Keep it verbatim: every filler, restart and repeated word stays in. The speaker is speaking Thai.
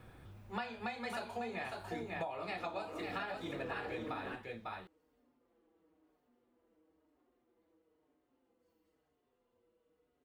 ไม่ไม่ไม่สักครู่ไงคือบอกแล้วไงครับว่าสิบห้านาทีมันนานเกินไปนานเกินไป